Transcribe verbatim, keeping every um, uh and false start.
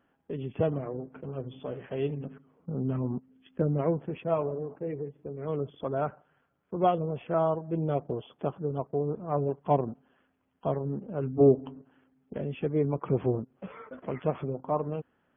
اجتمعوا كما في الصحيحين أنهم اجتمعوا تشاوروا كيف يجتمعون الصلاة، فبعضهم أشار بالناقوس، اتخذوا ناقوس أو القرن، قرن البوق يعني شبيه الميكروفون، قال تأخذوا قرنا